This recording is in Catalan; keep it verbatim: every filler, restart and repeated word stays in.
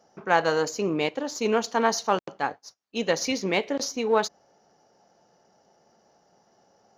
amplada de cinc metres si no estan asfaltats i de sis metres si ho estan.